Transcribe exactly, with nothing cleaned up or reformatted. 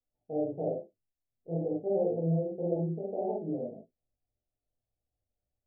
Perfecto. Entonces, él me, él me dice cómo viene.